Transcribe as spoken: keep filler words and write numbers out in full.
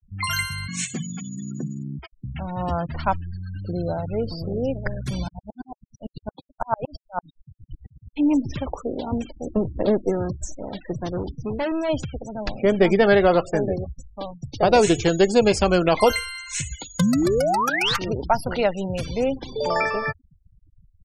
თაფლი არის იქ. აი ეს რა ქვია ინტუიცია შეგარებული. აი მე ის თქვა და შემდეგი და მე გაგახსენდე. ხო. გადავიდეთ შემდეგზე მესამე ვნახოთ. პასუხი აღიმედი.